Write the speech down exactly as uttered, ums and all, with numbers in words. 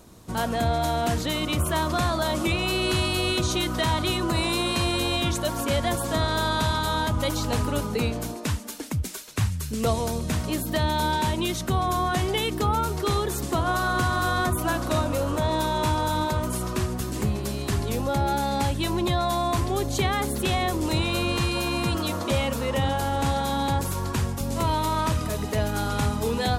Она же рисовала, и считали мы, что все достаточно круты. Но издание школьный конкурс познакомил нас. Принимаем в нем участие мы не первый раз. А когда у нас